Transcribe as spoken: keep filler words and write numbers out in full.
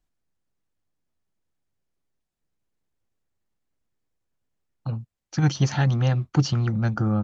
嗯，这个题材里面不仅有那个